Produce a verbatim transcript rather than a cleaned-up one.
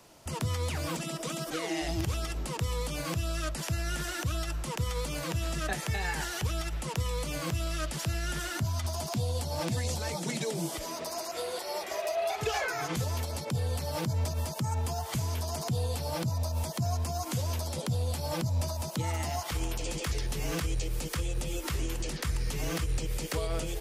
Freeze like we do. Yeah. What?